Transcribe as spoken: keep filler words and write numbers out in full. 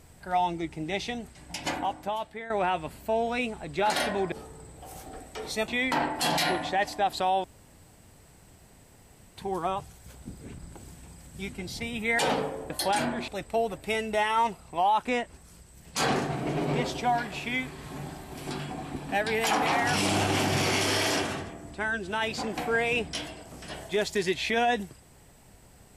Are all in good condition. Up top here we'll have a fully adjustable simple tube, which that stuff's all tore up. You can see here the deflector. They pull the pin down, lock it, discharge chute, everything there turns nice and free, just as it should.